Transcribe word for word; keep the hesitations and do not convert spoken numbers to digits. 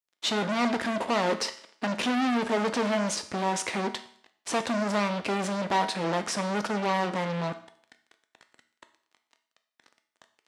She had now become quiet, and clinging with her little hands to Pierre's coat, sat on his arm gazing about her like some little wild animal.